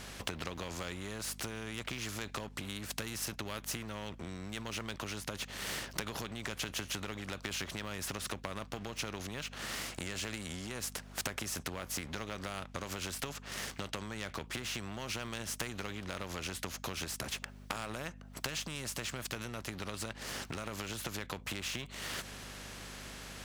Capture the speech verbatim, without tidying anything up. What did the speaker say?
drogowe, jest jakiś wykop i w tej sytuacji no nie możemy korzystać tego chodnika czy, czy, czy drogi dla pieszych nie ma, jest rozkopana, pobocze również. Jeżeli jest w takiej sytuacji droga dla rowerzystów, no to my jako piesi możemy z tej drogi dla rowerzystów korzystać, ale też nie jesteśmy wtedy na tej drodze dla rowerzystów jako piesi